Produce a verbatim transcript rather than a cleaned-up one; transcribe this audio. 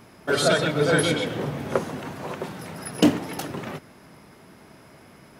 Our second position.